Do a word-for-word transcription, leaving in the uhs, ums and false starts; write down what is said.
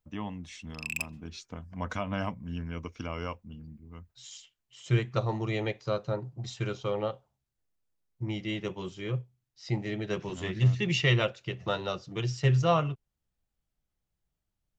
diye onu düşünüyorum ben de işte. Makarna yapmayayım ya da pilav yapmayayım gibi. Sü- Sürekli hamur yemek zaten bir süre sonra mideyi de bozuyor. Sindirimi de bozuyor. Evet, evet. Lifli bir şeyler tüketmen lazım. Böyle sebze ağırlıklı